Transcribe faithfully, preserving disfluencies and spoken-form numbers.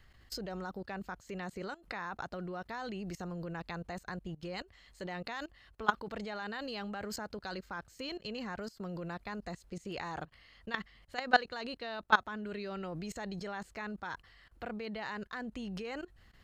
sudah melakukan vaksinasi lengkap atau dua kali bisa menggunakan tes antigen, sedangkan pelaku perjalanan yang baru satu kali vaksin ini harus menggunakan tes P C R. Nah, saya balik lagi ke Pak Panduryono. Bisa dijelaskan Pak, perbedaan antigen